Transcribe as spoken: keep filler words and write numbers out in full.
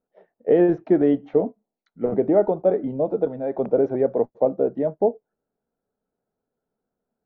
Es que de hecho, lo que te iba a contar y no te terminé de contar ese día por falta de tiempo,